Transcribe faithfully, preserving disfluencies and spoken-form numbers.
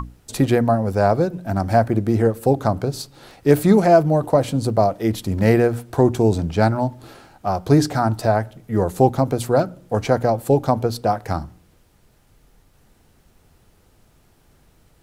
T J Martin with Avid, and I'm happy to be here at Full Compass. If you have more questions about H D Native, Pro Tools in general, uh, please contact your Full Compass rep or check out full compass dot com.